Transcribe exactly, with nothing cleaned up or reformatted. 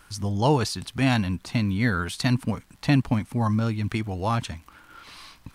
It's the lowest it's been in ten years, ten point four million people watching.